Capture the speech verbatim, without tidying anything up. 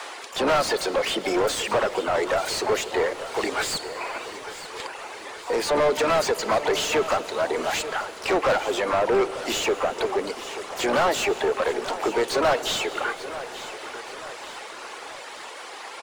受難節の日々をしばらくの間過ごしております。その受難節もあといっしゅうかんとなりました。今日から始まるいっしゅうかん、特に受難週と呼ばれる特別ないっしゅうかん。